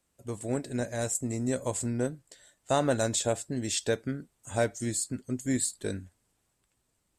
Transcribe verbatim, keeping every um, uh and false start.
Er bewohnt in erster Linie offene, warme Landschaften wie Steppen, Halbwüsten und Wüsten.